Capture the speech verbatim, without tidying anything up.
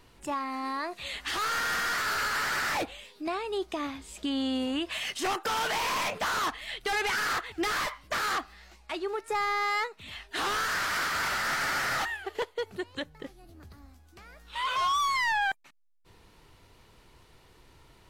じゃーん。はーい。何が好き？チョコミント。トレビアーなった。あゆもちゃん。はーい。